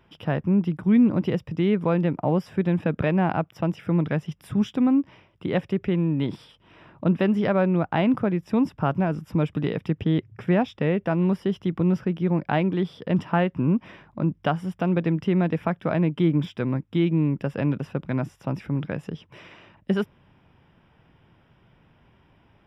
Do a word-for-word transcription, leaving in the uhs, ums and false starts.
Die Grünen und die S P D wollen dem Aus für den Verbrenner ab zwanzig fünfunddreißig zustimmen, die F D P nicht. Und wenn sich aber nur ein Koalitionspartner, also zum Beispiel die F D P, querstellt, dann muss sich die Bundesregierung eigentlich enthalten. Und das ist dann bei dem Thema de facto eine Gegenstimme gegen das Ende des Verbrenners zwanzig fünfunddreißig. Es ist